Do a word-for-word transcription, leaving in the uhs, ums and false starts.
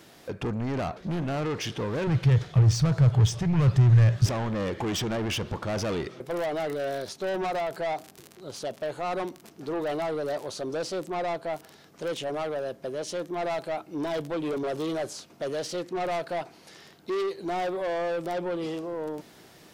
turnira. Nije naročito velike, ali svakako stimulativne za one koji su najviše pokazali. Prva nagrada je sto maraka sa peharom, druga nagrada je osamdeset maraka, treća nagrada je pedeset maraka, najbolji omladinac pedeset maraka i naj, o, najbolji o,